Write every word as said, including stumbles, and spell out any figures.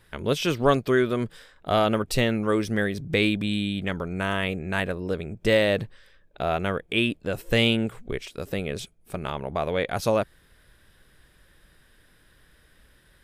Um, let's just run through them. Uh, number ten, Rosemary's Baby. Number nine, Night of the Living Dead. Uh, number eight, The Thing, which The Thing is phenomenal, by the way. I saw that